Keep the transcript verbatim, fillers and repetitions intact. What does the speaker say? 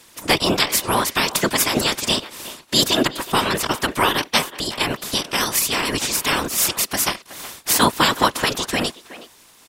The index rose by two percent year-to-date, beating the performance of the broader F B M K L C I, which is down six percent so far for twenty twenty.